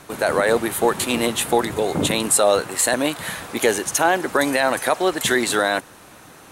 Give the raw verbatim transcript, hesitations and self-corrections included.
with that Ryobi fourteen inch forty volt chainsaw that they sent me, because it's time to bring down a couple of the trees around.